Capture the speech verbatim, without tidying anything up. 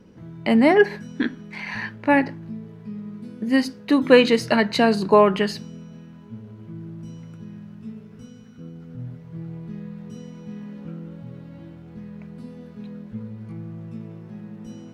An elf? But these two pages are just gorgeous.